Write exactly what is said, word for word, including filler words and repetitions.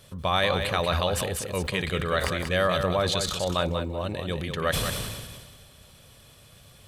by Ocala Health, it's okay to go directly there. Otherwise, just call nine one one and you'll be directed.